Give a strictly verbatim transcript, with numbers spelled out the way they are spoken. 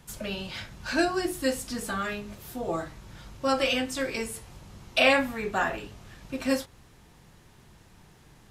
Me. Who is this design for? Well, the answer is everybody, because